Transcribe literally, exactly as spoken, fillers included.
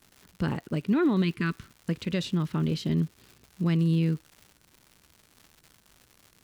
But like normal makeup, like traditional foundation, when you